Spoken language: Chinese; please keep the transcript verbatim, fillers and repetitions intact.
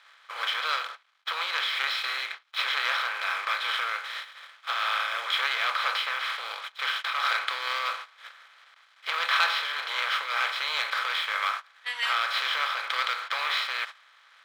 我觉得中医的学习其实也很难吧，就是呃，我觉得也要靠天赋，就是它很多，因为它其实你也说了，它经验科学嘛，啊、呃，其实很多的东西。